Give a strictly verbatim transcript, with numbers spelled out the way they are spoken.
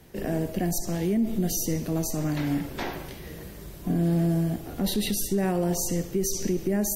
транспарентности голосования. Осуществлялось беспрепятственно.